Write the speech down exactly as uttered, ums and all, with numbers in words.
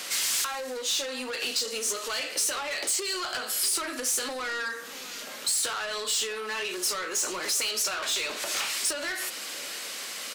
I will show you what each of these look like. So I got two of sort of the similar style shoe, not even sort of the similar, same style shoe. So they're